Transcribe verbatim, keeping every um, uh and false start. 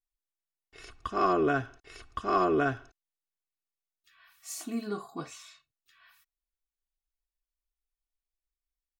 Llqala, llqala. Slilwchwyll.